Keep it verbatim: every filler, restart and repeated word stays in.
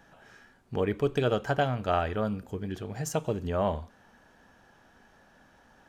뭐 리포트가 더 타당한가 이런 고민을 조금 했었거든요.